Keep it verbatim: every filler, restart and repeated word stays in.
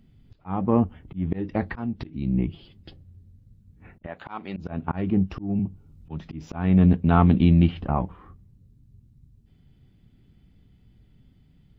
Aber die Welt erkannte ihn nicht. Er kam in sein Eigentum, und die Seinen nahmen ihn nicht auf.